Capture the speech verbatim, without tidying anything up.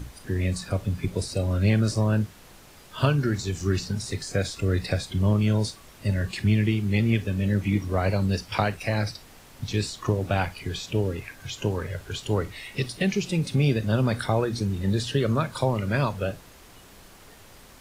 experience helping people sell on Amazon, hundreds of recent success story testimonials in our community, many of them interviewed right on this podcast. Just scroll back here, story after story after story. It's interesting to me that none of my colleagues in the industry, I'm not calling them out, but